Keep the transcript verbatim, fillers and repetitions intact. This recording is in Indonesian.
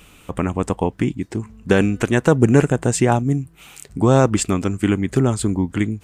gak pernah fotokopi gitu. Dan ternyata bener kata si Amin, gue habis nonton film itu langsung googling